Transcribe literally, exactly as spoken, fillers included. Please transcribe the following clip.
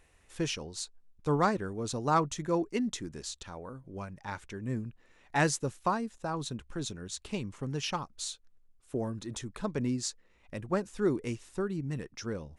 Officials, the rider was allowed to go into this tower one afternoon as the five thousand prisoners came from the shops, formed into companies, and went through a thirty-minute drill.